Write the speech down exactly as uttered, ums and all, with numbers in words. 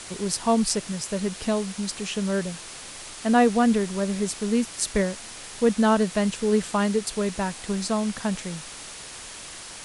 It was homesickness that had killed Mister Shimerda, and I wondered whether his released spirit would not eventually find its way back to his own country.